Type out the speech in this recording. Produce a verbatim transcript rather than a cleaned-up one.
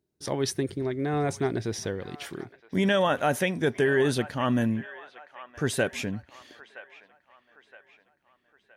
was always thinking like, no, that's not necessarily true. Well, you know, I, I think that there is a common perception